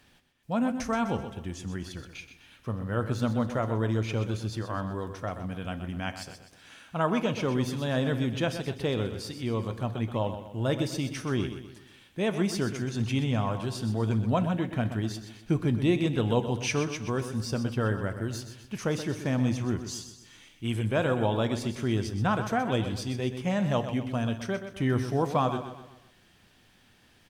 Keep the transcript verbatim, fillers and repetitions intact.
Why not travel to do some research? From America's number one travel radio show, this is your Armed World Travel Minute. I'm Rudy Maxa. On our weekend show recently, I interviewed Jessica Taylor, the C E O of a company called Legacy Tree. They have researchers and genealogists in more than one hundred countries who can dig into local church, birth, and cemetery records to trace your family's roots. Even better, while Legacy Tree is not a travel agency, they can help you plan a trip to your forefather.